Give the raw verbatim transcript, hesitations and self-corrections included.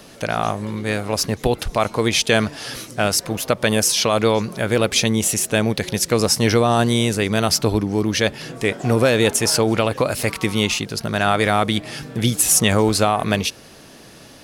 která je vlastně pod parkovištěm. Spousta peněz šla do vylepšení systému technického zasněžování, zejména z toho důvodu, že ty nové věci jsou daleko efektivnější, to znamená vyrábí víc sněhu za menší